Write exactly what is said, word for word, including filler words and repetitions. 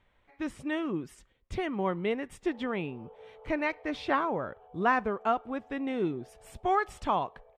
The snooze, ten more minutes to dream. Connect the shower, lather up with the news, sports talk,